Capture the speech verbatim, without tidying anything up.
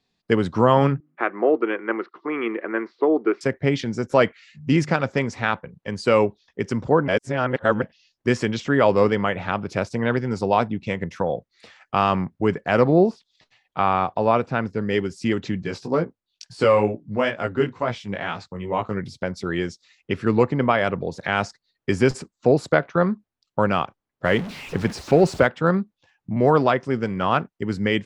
that was grown, had mold in it, and then was cleaned and then sold to sick patients. It's like these kind of things happen. And so it's important that this industry, although they might have the testing and everything, there's a lot you can't control. Um, with edibles, uh, a lot of times they're made with C O two distillate. So when a good question to ask when you walk into a dispensary is, if you're looking to buy edibles, ask, is this full spectrum or not, right? If it's full spectrum, more likely than not, it was made